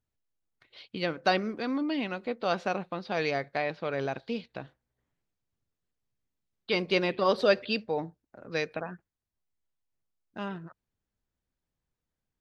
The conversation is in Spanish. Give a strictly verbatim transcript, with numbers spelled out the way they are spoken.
Y yo también me imagino que toda esa responsabilidad cae sobre el artista, quien tiene todo su equipo detrás. Ajá.